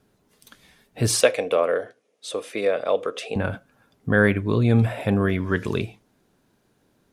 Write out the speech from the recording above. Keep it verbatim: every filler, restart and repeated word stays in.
His second daughter, Sophia Albertina, married William Henry Ridley.